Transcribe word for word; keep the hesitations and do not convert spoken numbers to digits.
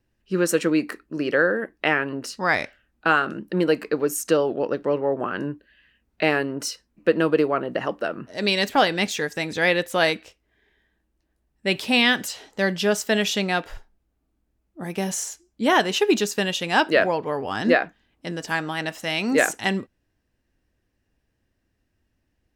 he was such a weak leader. And right. Um, I mean, like, it was still, like, World War One. And, but nobody wanted to help them. I mean, it's probably a mixture of things, right? It's like, they can't, they're just finishing up, or I guess, yeah, they should be just finishing up yeah. World War One. Yeah. In the timeline of things. Yeah. And